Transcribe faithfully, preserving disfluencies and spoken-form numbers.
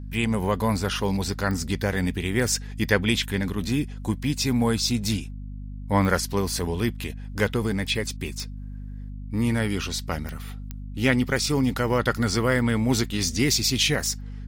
Время в вагон зашел музыкант с гитарой наперевес и табличкой на груди «Купите мой си ди». Он расплылся в улыбке, готовый начать петь. Ненавижу спамеров. Я не просил никого о так называемой музыке здесь и сейчас.